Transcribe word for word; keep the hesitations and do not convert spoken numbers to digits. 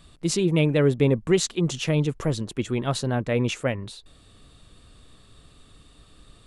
This evening there has been a brisk interchange of presents between us and our Danish friends.